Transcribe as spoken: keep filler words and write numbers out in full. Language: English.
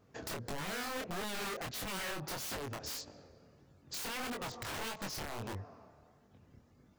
to borrow really a child to save us. Solomon was prophesying here.